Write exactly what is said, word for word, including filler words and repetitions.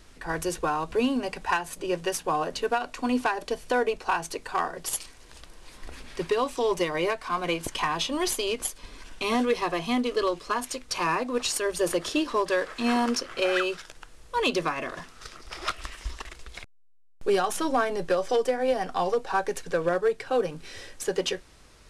cards as well, bringing the capacity of this wallet to about twenty-five to thirty plastic cards. The billfold area accommodates cash and receipts, and we have a handy little plastic tag which serves as a key holder and a money divider. We also line the billfold area and all the pockets with a rubbery coating so that your